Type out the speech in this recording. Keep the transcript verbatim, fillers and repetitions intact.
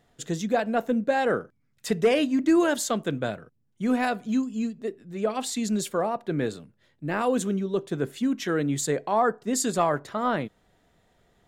because you got nothing better. Today, you do have something better. You have, you, you, the, the off season is for optimism. Now is when you look to the future and you say, Art, this is our time.